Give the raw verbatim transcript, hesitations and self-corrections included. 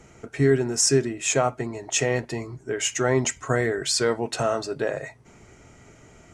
appeared in the city, shopping and chanting their strange prayers several times a day.